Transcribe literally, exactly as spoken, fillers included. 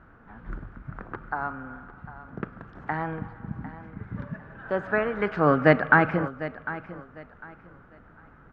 Um, um, and, and there's very little that I can that I can that I can